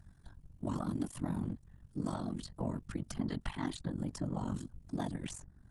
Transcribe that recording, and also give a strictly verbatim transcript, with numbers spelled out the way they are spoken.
while on the throne, loved or pretended passionately to love letters,